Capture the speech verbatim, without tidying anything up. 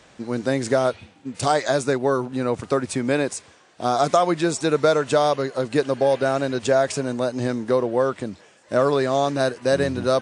when things got tight as they were, you know, for thirty-two minutes, uh, I thought we just did a better job of, of getting the ball down into Jackson and letting him go to work. And early on, that, that ended up